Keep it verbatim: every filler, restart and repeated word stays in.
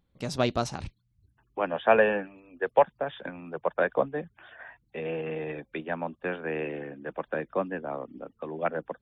que es vai pasar? Bueno, salen de Portas, en, de Porta de Conde, eh, pilla montes de, de Porta de Conde, da, da, do lugar de Porta